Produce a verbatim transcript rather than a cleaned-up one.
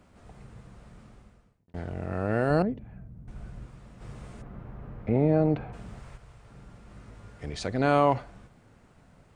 All right. And any second now.